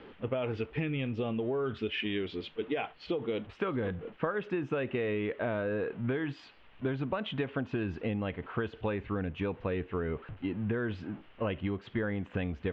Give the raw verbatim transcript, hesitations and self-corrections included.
about his opinions on the words that she uses. But yeah, still good. Still good. First is like a, uh, there's there's a bunch of differences in like a Chris playthrough and a Jill playthrough. There's like, you experience things differently.